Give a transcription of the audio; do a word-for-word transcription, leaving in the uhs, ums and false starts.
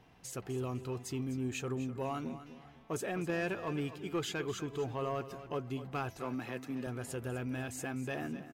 Visszapillantó című műsorunkban az ember, amíg igazságos úton halad, addig bátran mehet minden veszedelemmel szemben.